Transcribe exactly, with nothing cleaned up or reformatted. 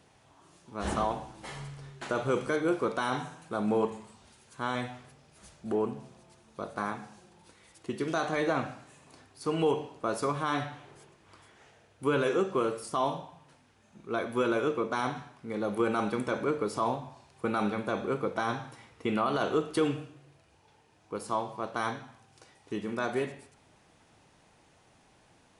và sáu. Tập hợp các ước của tám là một, hai, bốn và tám. Thì chúng ta thấy rằng số một và số hai vừa là ước của sáu lại vừa là ước của tám, nghĩa là vừa nằm trong tập ước của sáu, vừa nằm trong tập ước của tám, thì nó là ước chung của sáu và tám. Thì chúng ta viết